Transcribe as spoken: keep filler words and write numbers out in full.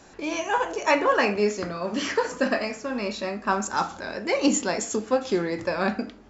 you know I don't like this you know because the explanation comes after then it's like super curated [one]